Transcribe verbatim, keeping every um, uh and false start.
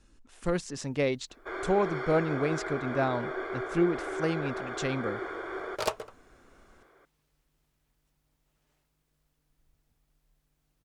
first disengaged, tore the burning wainscoting down, and threw it flaming into the chamber.